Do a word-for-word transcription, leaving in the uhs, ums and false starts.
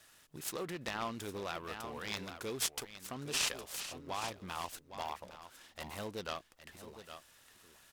We floated down to the laboratory, and the ghost took from the shelf a wide-mouthed bottle and held it up to the light.